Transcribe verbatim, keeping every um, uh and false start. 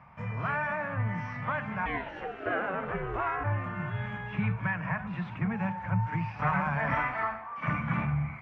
Keep Manhattan, just give me that countryside.